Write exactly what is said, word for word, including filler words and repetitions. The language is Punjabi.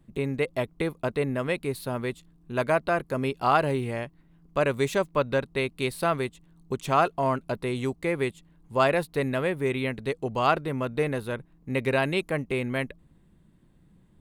ਦਿਨ ਦੇ ਐਕਟਿਵ ਅਤੇ ਨਵੇਂ ਕੇਸਾਂ ਵਿੱਚ ਲਗਾਤਾਰ ਕਮੀ ਆ ਰਹੀ ਹੈ, ਪਰ ਵਿਸ਼ਵ ਪੱਧਰ ਤੇ ਕੇਸਾਂ ਵਿੱਚ ਉਛਾਲ ਆਉਣ ਅਤੇ ਯੂਕੇ ਵਿੱਚ ਵਾਇਰਸ ਦੇ ਨਵੇਂ ਵੇਰੀਐਂਟ ਦੇ ਉਭਾਰ ਦੇ ਮੱਦੇਨਜ਼ਰ ਨਿਗਰਾਨੀ ਕੰਟੇਨਮੈਂਟ